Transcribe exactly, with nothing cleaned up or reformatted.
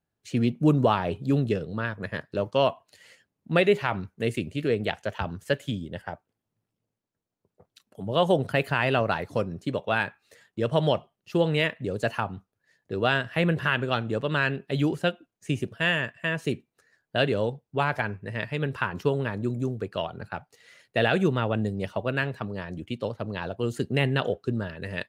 ชีวิตวุ่นวายยุ่งเหยิงมากนะฮะแล้วก็ไม่ได้ทำในสิ่งที่ตัวเองอยากจะทำสักทีนะครับผมก็คงคล้ายๆเราหลายคนที่บอกว่าเดี๋ยวพอหมดช่วงเนี้ยเดี๋ยวจะทำหรือว่าให้มันผ่านไปก่อนเดี๋ยวประมาณอายุสักสี่สิบห้า ห้าสิบแล้วเดี๋ยวว่ากันนะฮะให้มันผ่านช่วงงานยุ่งๆไปก่อนนะครับแต่แล้วอยู่มาวันนึงเนี่ยเขาก็นั่งทำงานอยู่ที่โต๊ะทำงานแล้วก็รู้สึกแน่นหน้าอกขึ้นมานะฮะ